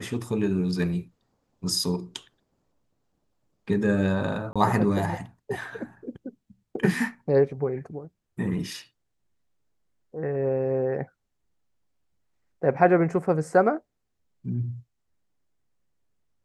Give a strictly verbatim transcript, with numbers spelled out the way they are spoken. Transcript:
مش يدخل الأذنين بالصوت كده. واحد واحد. ماشي، بوينت بوينت. ماشي. آه... طيب، حاجة بنشوفها في السماء.